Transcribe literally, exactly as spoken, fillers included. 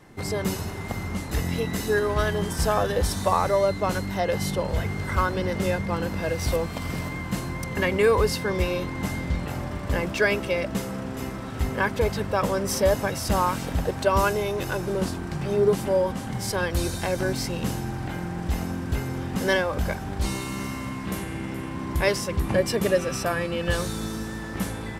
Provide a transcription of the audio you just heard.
And I peeked through one and saw this bottle up on a pedestal, like prominently up on a pedestal. And I knew it was for me, and I drank it. And after I took that one sip, I saw the dawning of the most beautiful sun you've ever seen. And then I woke up. I just like, I took it as a sign, you know?